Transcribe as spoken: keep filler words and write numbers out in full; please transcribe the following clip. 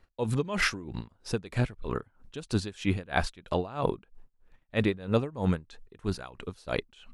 "Of the mushroom," said the caterpillar, just as if she had asked it aloud, and in another moment it was out of sight.